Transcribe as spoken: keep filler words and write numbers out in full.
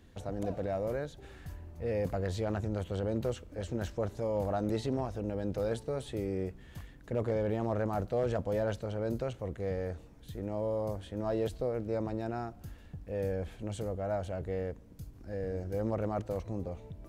También de peleadores, eh, para que se sigan haciendo estos eventos. Es un esfuerzo grandísimo hacer un evento de estos y creo que deberíamos remar todos y apoyar estos eventos, porque si no, si no hay esto el día de mañana, eh, no sé lo que hará, o sea que eh, debemos remar todos juntos.